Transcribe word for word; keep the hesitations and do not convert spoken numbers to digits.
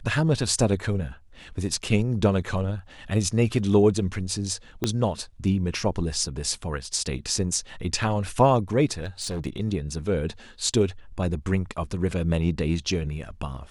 The hamlet of Stadacona, with its king Donnacona and his naked lords and princes, was not the metropolis of this forest state, since a town far greater, so the Indians averred, stood by the brink of the river many days' journey above.